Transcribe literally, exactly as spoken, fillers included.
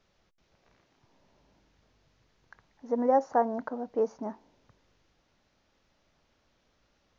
земля санникова песня